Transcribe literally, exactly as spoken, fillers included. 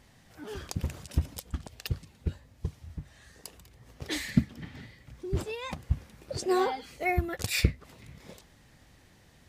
Can you see it? It's not yes. very much.